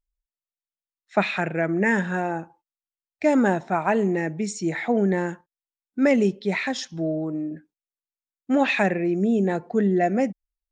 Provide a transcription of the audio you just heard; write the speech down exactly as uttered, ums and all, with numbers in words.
فحرمناها كما فعلنا بسيحون ملك حشبون محرمين كل مد